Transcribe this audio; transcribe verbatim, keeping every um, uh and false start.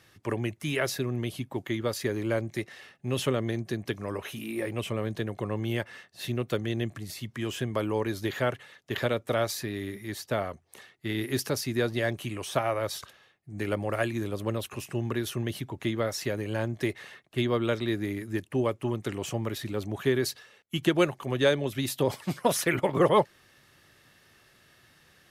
prometía ser un México que iba hacia adelante, no solamente en tecnología y no solamente en economía, sino también en principios, en valores, dejar, dejar atrás eh, esta, eh, estas ideas ya anquilosadas de la moral y de las buenas costumbres, un México que iba hacia adelante, que iba a hablarle de, de tú a tú entre los hombres y las mujeres, y que bueno, como ya hemos visto, no se logró.